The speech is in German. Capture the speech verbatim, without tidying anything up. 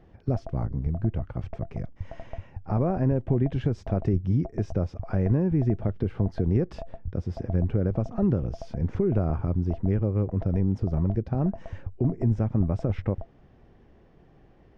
Lastwagen im Güterkraftverkehr. Aber eine politische Strategie ist das eine, wie sie praktisch funktioniert, das ist eventuell etwas anderes. In Fulda haben sich mehrere Unternehmen zusammengetan, um in Sachen Wasserstoff